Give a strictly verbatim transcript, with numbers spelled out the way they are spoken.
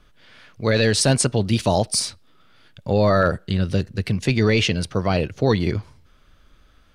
where there's sensible defaults, or you know the, the configuration is provided for you.